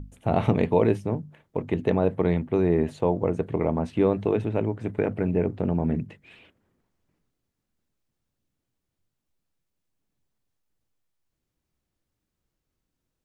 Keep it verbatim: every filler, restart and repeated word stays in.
hasta mejores, ¿no? Porque el tema de, por ejemplo, de softwares, de programación, todo eso es algo que se puede aprender autónomamente.